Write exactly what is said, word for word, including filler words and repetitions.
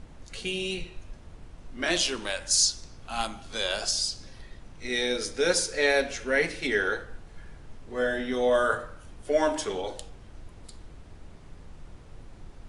key measurements on this is this edge right here, where your form tool